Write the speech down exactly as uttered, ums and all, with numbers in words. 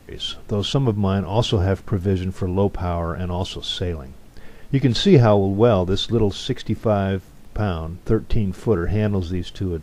though some of mine also have provision for low power and also sailing. You can see how well this little sixty-five pound thirteen footer handles these two